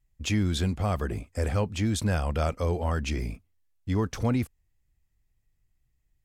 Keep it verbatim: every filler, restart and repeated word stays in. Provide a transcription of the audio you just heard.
Jews in Poverty at help jews now dot org. Your twenty